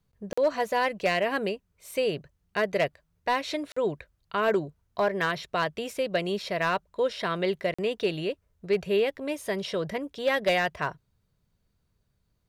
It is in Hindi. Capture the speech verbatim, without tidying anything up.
दो हजार ग्यारह में सेब, अदरक, पैशन फ़्रूट, आड़ू और नाशपाती से बनी शराब को शामिल करने के लिए विधेयक में संशोधन किया गया था।